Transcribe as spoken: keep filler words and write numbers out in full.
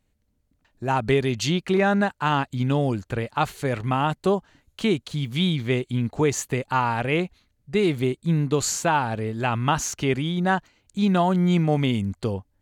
La Berejiklian ha inoltre affermato che chi vive in queste aree deve indossare la mascherina in ogni momento